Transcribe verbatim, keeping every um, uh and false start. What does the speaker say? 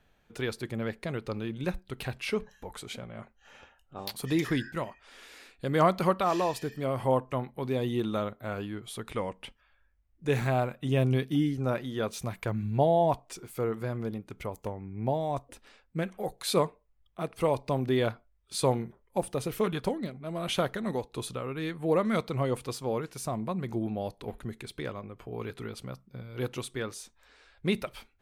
tre stycken i veckan, utan det är lätt att catch upp också, känner jag. Ja. Så det är skitbra. Ja, men jag har inte hört alla avsnitt, men jag har hört dem, och det jag gillar är ju såklart det här genuina i att snacka mat, för vem vill inte prata om mat, men också att prata om det som oftast är följetongen när man har käkat något gott och sådär. Och det är, våra möten har ju oftast varit i samband med god mat och mycket spelande på retrospels meetup.